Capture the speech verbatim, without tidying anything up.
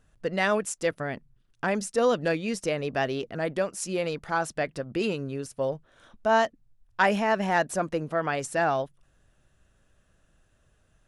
But now it's different. I'm still of no use to anybody, and I don't see any prospect of being useful, but I have had something for myself.